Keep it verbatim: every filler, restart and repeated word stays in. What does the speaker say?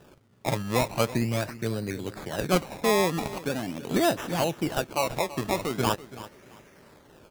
of what healthy masculinity looks like. Of whole masculinity. Yes, healthy, I call it healthy masculinity.